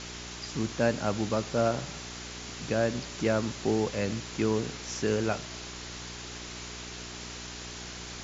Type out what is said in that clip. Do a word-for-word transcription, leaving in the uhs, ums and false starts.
Sultan Abu Bakar, Gan Thiam Poh and Teo Ser Luck.